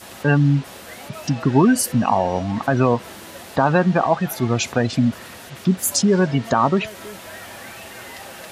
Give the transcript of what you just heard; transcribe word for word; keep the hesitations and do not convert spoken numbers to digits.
ähm, die größten Augen. Also da werden wir auch jetzt drüber sprechen. Gibt es Tiere, die dadurch